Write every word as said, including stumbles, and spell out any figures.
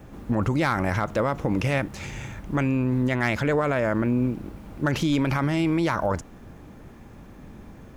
หมดทุกอย่างเลยครับแต่ว่าผมแค่มันยังไงเขาเรียกว่าอะไรอ่ะมันบางทีมันทำให้ไม่อยากออก